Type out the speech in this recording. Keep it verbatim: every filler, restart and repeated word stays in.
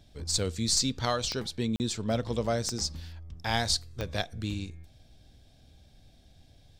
So if you see power strips being used for medical devices, ask that that be